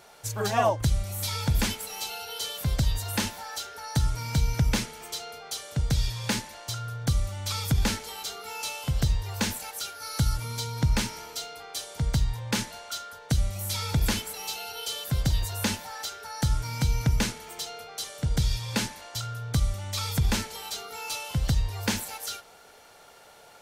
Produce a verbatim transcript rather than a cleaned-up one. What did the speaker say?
for help.